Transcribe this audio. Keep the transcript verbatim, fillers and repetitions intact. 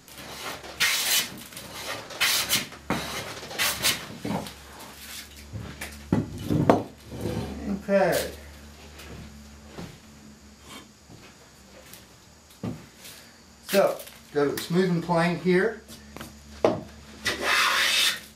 Okay. So, go to the smoothing plane here.